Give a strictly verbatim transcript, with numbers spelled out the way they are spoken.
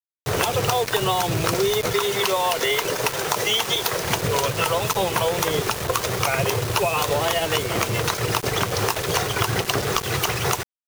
Nó có câu cho nó mùi đi đó để tí đi rồi nó đóng phồng đâu thì và đi qua bỏ ra đây